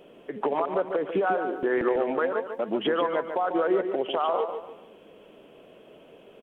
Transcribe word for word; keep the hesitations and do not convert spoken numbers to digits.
el comando especial de los bomberos, me pusieron el patio ahí esposado.